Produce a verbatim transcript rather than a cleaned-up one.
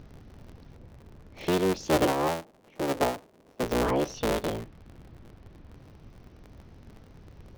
Фильм сериал Флэбб, седьмая серия.